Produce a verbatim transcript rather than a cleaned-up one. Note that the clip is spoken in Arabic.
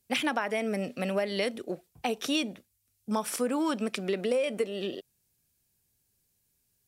نحن بعدين من منولد، وأكيد مفروض مثل بالبلاد